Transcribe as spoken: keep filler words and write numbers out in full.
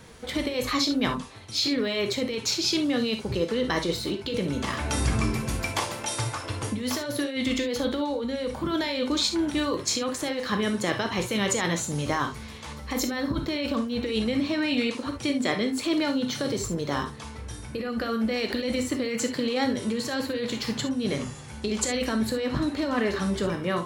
최대 사십 명, 실외 최대 칠십 명의 고객을 맞을 수 있게 됩니다. 뉴사우스웨일즈주에서도 오늘 코로나십구 신규 지역사회 감염자가 발생하지 않았습니다. 하지만 호텔에 격리돼 있는 해외 유입 확진자는 세 명이 추가됐습니다. 이런 가운데 글래디스 벨즈클리안 뉴사우스웨일즈 주총리는 일자리 감소의 황폐화를 강조하며